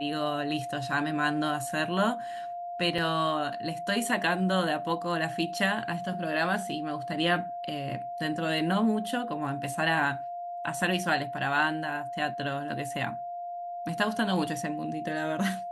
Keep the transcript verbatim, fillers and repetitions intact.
digo, listo, ya me mando a hacerlo, pero le estoy sacando de a poco la ficha a estos programas y me gustaría, eh, dentro de no mucho, como empezar a, a hacer visuales para bandas, teatro, lo que sea. Me está gustando mucho ese mundito, la verdad.